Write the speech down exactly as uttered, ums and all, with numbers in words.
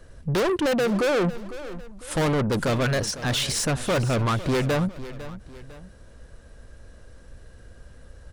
Don't let her go, followed the governess as she suffered her martyrdom.